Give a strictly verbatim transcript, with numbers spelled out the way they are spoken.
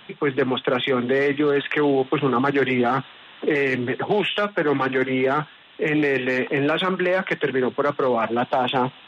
y pues demostración de ello es que hubo pues una mayoría eh, justa, pero mayoría en, el, en la Asamblea que terminó por aprobar la tasa